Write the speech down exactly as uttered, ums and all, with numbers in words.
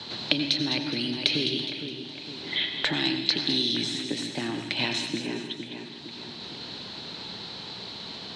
into my green tea, trying to ease this downcast mood.